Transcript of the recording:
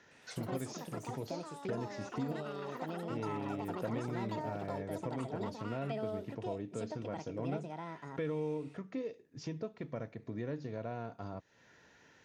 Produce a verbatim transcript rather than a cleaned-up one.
los mejores equipos que han existido. Eh, también eh, de forma internacional, pues mi equipo favorito es el Barcelona. Pero creo que siento que para que pudieras llegar a, a